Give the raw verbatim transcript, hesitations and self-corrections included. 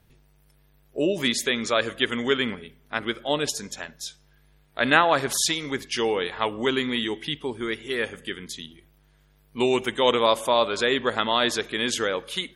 All these things I have given willingly and with honest intent. And now I have seen with joy how willingly your people who are here have given to you. Lord, the God of our fathers, Abraham, Isaac, and Israel, keep